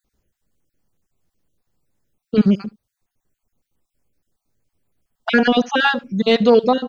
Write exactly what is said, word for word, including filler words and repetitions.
Hı hı. Yani, mesela Güneydoğu'dan